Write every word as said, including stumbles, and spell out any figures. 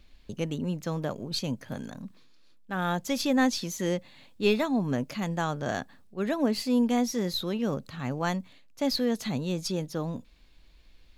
一个领域中的无限可能。那这些呢，其实也让我们看到了，我认为是应该是所有台湾在所有产业界中